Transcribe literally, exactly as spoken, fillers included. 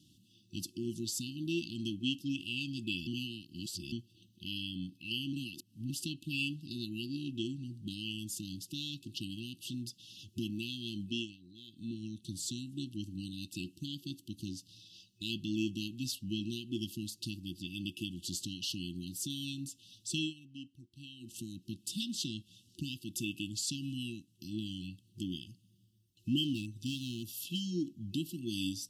It's over seventy on the weekly and the daily. Also, um, I am not. I'm still playing as I regularly do, you know, buying and selling stock and trading options, but now I'm being a lot more conservative with when I take profits because I believe that this will not be the first technical indicator to start showing red signs, so you want to be prepared for potential profit taking somewhere along the way. Remember, there are a few different ways